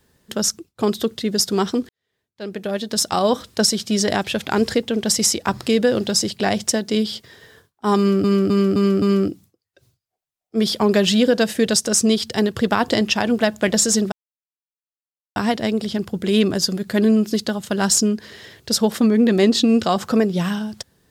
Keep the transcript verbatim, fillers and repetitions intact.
etwas Konstruktives zu machen, dann bedeutet das auch, dass ich diese Erbschaft antrete und dass ich sie abgebe und dass ich gleichzeitig ähm, mich engagiere dafür, dass das nicht eine private Entscheidung bleibt, weil das ist in Wahrheit eigentlich ein Problem. Also wir können uns nicht darauf verlassen, dass hochvermögende Menschen draufkommen, ja,